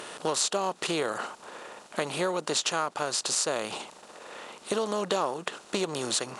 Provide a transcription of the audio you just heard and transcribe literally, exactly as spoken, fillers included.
We'll stop here and hear what this chap has to say. It'll no doubt be amusing.